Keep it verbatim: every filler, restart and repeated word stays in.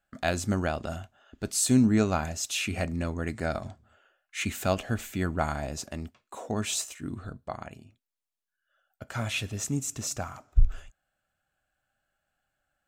Esmeralda, but soon realized she had nowhere to go. She felt her fear rise and course through her body. Akasha, this needs to stop.